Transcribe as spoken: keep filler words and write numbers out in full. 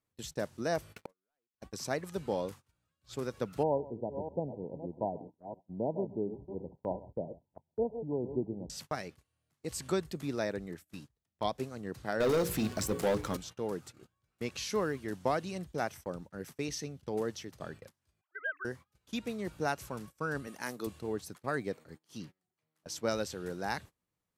to step left or right at the side of the ball so that the ball is at the center of your body. Never dig with a false step. If you're digging a spike, it's good to be light on your feet, popping on your parallel feet as the ball comes towards you. Make sure your body and platform are facing towards your target. Keeping your platform firm and angled towards the target are key, as well as a relaxed,